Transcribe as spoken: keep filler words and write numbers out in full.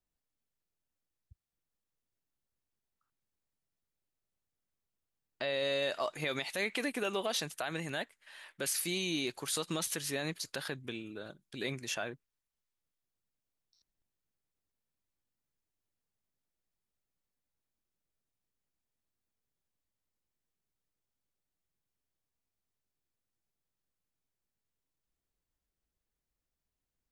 اه آه، هي محتاجة كده كده لغة عشان تتعامل هناك. بس في كورسات ماسترز يعني بتتاخد بال بالانجلش عادي.